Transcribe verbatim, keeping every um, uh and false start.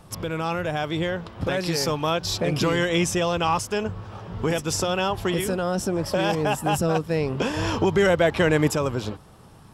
It's been an honor to have you here. Pleasure. Thank you so much. Thank Enjoy you. your A C L in Austin. We have the sun out for you. It's an awesome experience, this whole thing. We'll be right back here on Emmy Television.